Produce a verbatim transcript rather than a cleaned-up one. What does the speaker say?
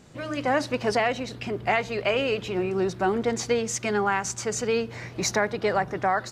It really does, because as you can, as you age, you know, you lose bone density, skin elasticity. You start to get like the dark